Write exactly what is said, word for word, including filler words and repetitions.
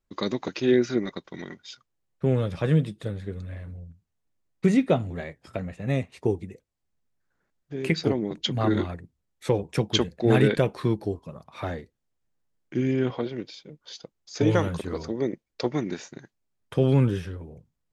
とか、どっか経由するのかと思いました。そうなんです。初めて行ったんですけどね、もうくじかんぐらいかかりましたね、飛行機で。で、結構、それも直、まあまあある。そう、直直で。行成で。田空港から。はい。ええ初めて知りました。スリそうランカとかなんですよ。飛ぶん、飛ぶんですね。飛ぶんですよ。